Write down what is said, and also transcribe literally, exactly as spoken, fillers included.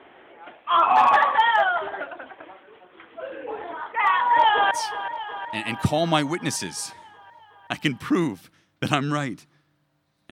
And, and call my witnesses. I can prove that I'm right.